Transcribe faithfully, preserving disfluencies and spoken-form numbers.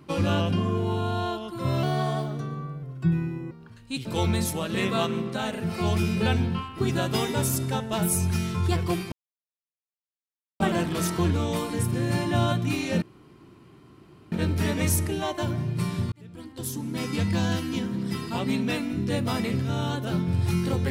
la boca y comenzó a levantar con gran cuidado las capas y a comparar los colores de la tierra entremezclada. De pronto su media caña, hábilmente manejada, tropezó